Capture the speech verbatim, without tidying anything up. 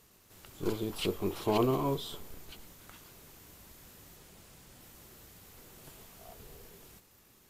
So sieht sie von vorne aus.